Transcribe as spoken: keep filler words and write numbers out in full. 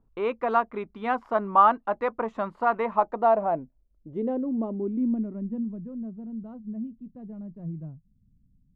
ਇਹ ਕਲਾਕ੍ਰਿਤੀਆਂ ਸਨਮਾਨ ਅਤੇ ਪ੍ਰਸ਼ੰਸਾ ਦੇ ਹੱਕਦਾਰ ਹਨ, ਜਿਨ੍ਹਾਂ ਨੂੰ ਮਾਮੂਲੀ ਮਨੋਰੰਜਨ ਵਜੋਂ ਨਜ਼ਰਅੰਦਾਜ਼ ਨਹੀਂ ਕੀਤਾ ਜਾਣਾ ਚਾਹੀਦਾ।